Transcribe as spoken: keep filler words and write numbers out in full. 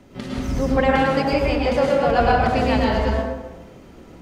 Supremamente que siente sobre toda la parte final.